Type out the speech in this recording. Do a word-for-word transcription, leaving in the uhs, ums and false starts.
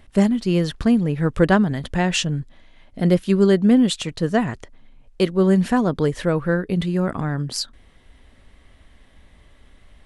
Vanity is plainly her predominant passion, and if you will administer to that, it will infallibly throw her into your arms.